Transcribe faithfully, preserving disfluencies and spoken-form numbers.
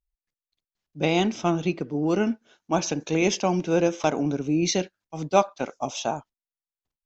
Bern fan rike boeren moasten klearstomd wurde foar ûnderwizer of dokter of sa.